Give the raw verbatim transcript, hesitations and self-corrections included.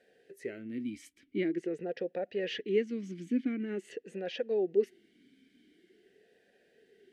Specjalny list. Jak zaznaczył papież, Jezus wzywa nas z naszego ubóstwa